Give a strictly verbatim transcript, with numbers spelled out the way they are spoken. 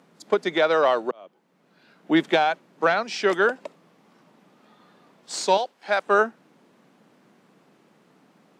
Let's put together our rub. We've got brown sugar, salt, pepper,